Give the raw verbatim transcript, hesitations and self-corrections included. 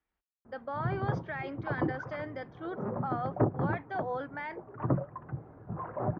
The boy was trying to understand the truth of what the old man